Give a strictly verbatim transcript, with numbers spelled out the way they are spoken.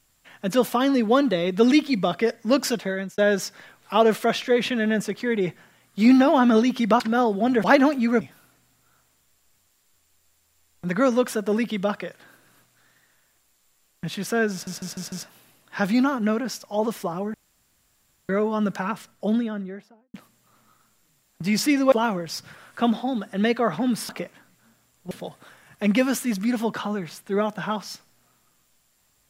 Until finally one day, the leaky bucket looks at her and says, out of frustration and insecurity, you know I'm a leaky bucket, Mel, wonder, why don't you? Re-? And the girl looks at the leaky bucket and she says, have you not noticed all the flowers grow on the path only on your side? Do you see the way flowers come home and make our home socket wonderful and give us these beautiful colors throughout the house?